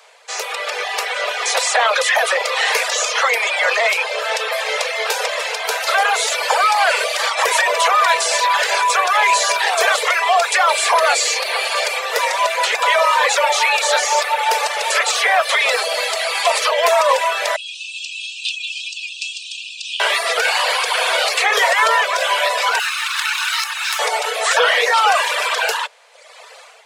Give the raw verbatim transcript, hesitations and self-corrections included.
It's the sound of heaven screaming your name. Let us run with endurance. The race that has been marked out for us. Keep your eyes on Jesus, the champion of the world. Can you hear it? Freedom!